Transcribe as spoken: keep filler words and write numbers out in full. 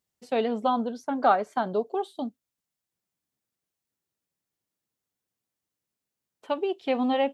Söyle hızlandırırsan gayet sen de okursun. Tabii ki bunlar hep